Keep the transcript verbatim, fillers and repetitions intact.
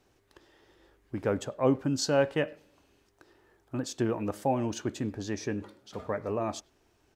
We go to open circuit, and let's do it on the final switching position. Let's operate the last.